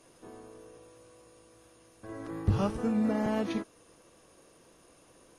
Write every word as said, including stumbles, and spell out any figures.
Puff the magic